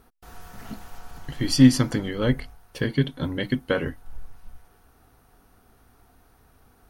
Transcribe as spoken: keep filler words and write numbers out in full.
If you see something you like, take it and make it better.